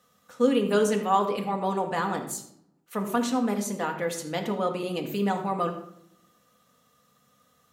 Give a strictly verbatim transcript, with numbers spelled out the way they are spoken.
including those involved in hormonal balance, from functional medicine doctors to mental well-being and female hormone